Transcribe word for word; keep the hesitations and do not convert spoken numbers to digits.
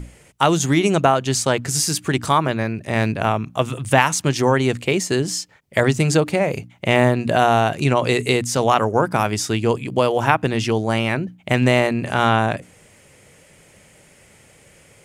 I was reading about just like, because this is pretty common, and, and um, a vast majority of cases, everything's okay. And, uh, you know, it, it's a lot of work, obviously. You'll, what will happen is you'll land, and then uh,